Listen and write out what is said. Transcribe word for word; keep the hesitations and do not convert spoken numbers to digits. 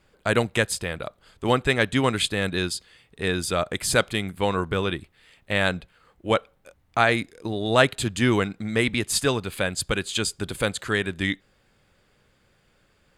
I don't get stand-up. The one thing I do understand is is uh, accepting vulnerability. And what I like to do, and maybe it's still a defense, but it's just the defense created the